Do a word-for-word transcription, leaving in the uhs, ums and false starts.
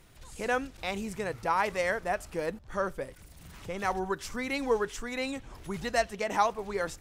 Hit him, and he's gonna die there. That's good. Perfect. Okay, now we're retreating. We're retreating. We did that to get help, but we are